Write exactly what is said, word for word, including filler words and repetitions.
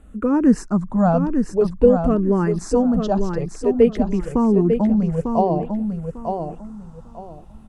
goddess of Grub goddess was of built Grub on lines so majestic that they could be followed only with awe.